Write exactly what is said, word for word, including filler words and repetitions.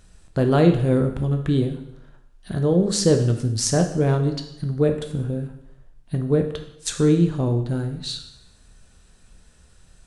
They laid her upon a bier, and all seven of them sat round it and wept for her, and wept three whole days.